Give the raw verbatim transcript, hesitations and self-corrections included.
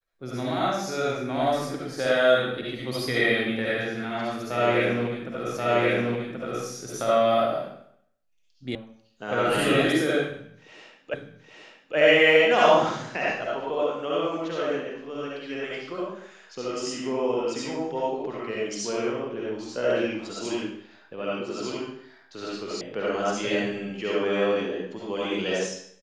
Pues nomás, eh, no siento que sean equipos que me interesen, nada más lo estaba viendo mientras estaba viendo, mientras estaba viendo. Pero sí lo Ah, viste. Eh, no, tampoco, no veo mucho el, el fútbol de aquí de México, solo sigo, lo sigo un poco porque a mi suegro le gusta el Cruz Azul, le va al Cruz Azul, entonces pues, pero más bien yo veo el, el fútbol inglés.